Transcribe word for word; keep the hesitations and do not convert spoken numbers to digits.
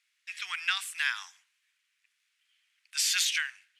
Enough now. The cistern